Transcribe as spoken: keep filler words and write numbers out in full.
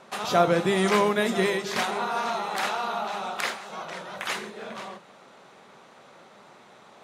شب دیوونه یه شب